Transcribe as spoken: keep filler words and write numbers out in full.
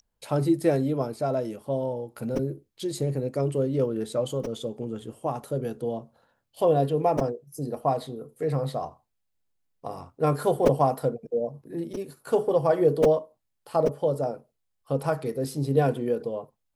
长期这样以往下来以后，可能之前可能刚做业务有销售的时候，工作就话特别多，后来就慢慢自己的话是非常少啊，让客户的话特别多，一客户的话越多，他的破绽和他给的信息量就越多。